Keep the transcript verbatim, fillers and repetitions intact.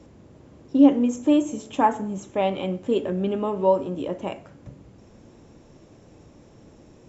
he had misplaced his trust in his friend and played a minimal role in the attack